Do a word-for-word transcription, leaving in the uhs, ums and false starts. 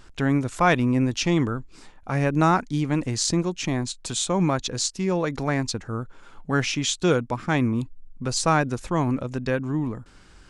during the fighting in the chamber, I had not even a single chance to so much as steal a glance at her where she stood behind me, beside the throne of the dead ruler.